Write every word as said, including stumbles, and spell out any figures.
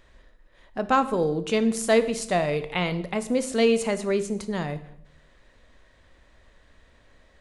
Above all, gems so bestowed, and, as Miss Lees has reason to know,